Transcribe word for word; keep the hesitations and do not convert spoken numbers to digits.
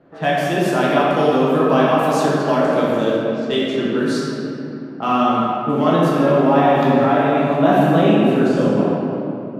Texas, I got pulled over by Officer Clark of the state troopers, um, who wanted to know why I've been driving in the left lane for so long.